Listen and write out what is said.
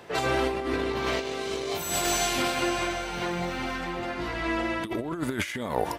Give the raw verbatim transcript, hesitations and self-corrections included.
Order this show